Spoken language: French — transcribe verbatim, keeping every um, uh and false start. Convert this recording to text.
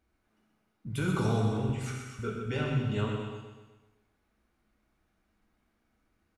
Deux grands monts du fleuve Bermudian